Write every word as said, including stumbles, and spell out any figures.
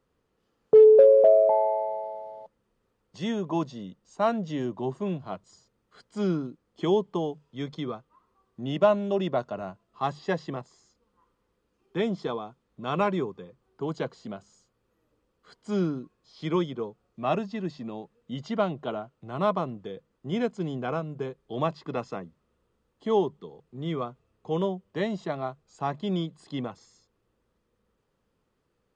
じゅうごじさんじゅうごふん発普通京都行きはにばん乗り場から発車します。電車はななりょうで到着します。普通白色丸印のいちばんからななばんでに列に並んでお待ちください。京都にはこの電車が先に着きます。